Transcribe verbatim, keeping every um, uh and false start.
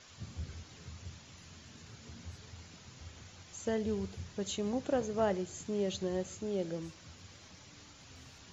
салют почему прозвали снежная снегом